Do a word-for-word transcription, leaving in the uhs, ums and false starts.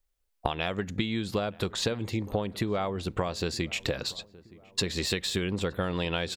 On average, B U's lab took seventeen point two hours to process each test. sixty-six students are currently in isolation.